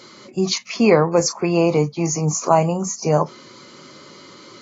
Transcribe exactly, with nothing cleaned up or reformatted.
Each pier was created using sliding steel.